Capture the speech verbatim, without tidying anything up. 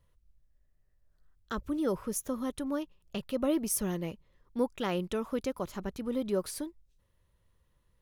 আপুনি অসুস্থ হোৱাটো মই একেবাৰে বিচৰা নাই। মোক ক্লায়েণ্টৰ সৈতে কথা পাতিবলৈ দিয়কচোন।